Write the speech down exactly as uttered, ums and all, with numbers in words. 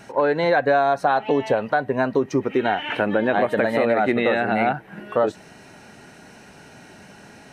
Oh, ini ada satu jantan dengan tujuh betina. Jantannya cross nah, texel kayak gini ya. Cross.